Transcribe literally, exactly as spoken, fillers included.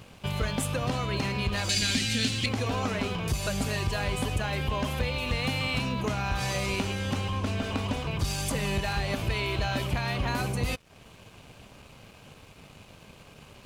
Story, and you never know it could be gory, but today's the day for feeling great. Today I feel okay, how do